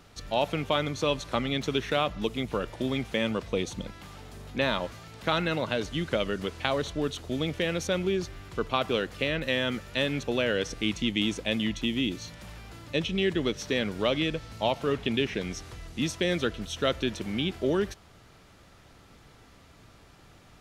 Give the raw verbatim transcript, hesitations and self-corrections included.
often find themselves coming into the shop looking for a cooling fan replacement. Now, Continental has you covered with Powersports cooling fan assemblies for popular Can-Am and Polaris A T Vs and U T Vs. Engineered to withstand rugged, off-road conditions, these fans are constructed to meet or exceed